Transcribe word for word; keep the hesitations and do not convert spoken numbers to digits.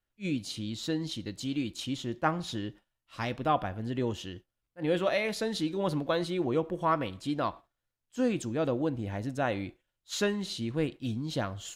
预期升息的几率其实当时还不到 百分之六十。 那你会说，哎，升息跟我什么关系？我又不花美金哦。最主要的问题还是在于升息会影响